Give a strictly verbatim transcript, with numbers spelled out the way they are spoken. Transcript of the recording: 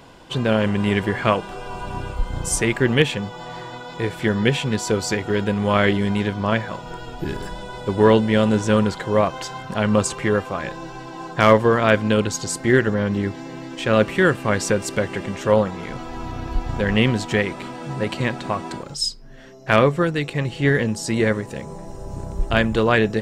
that I am in need of your help. Sacred mission? If your mission is so sacred, then why are you in need of my help? The world beyond the zone is corrupt. I must purify it. However, I have noticed a spirit around you. Shall I purify said specter controlling you? Their name is Jake. They can't talk to us. However, they can hear and see everything. I am delighted to